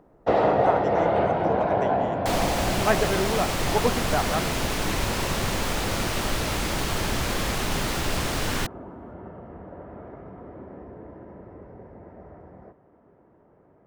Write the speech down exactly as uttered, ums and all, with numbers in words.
หน้านี่ก็ยังทำตัวปกติดีใครจะไปรู้ล่ะว่าเขาคิดแบบนั้น